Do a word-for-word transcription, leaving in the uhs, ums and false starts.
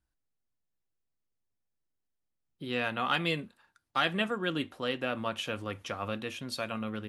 Yeah, no, I mean, I've never really played that much of like Java edition, so I don't know really